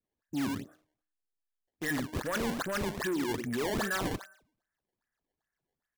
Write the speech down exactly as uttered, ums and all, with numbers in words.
In twenty twenty-two, if you're not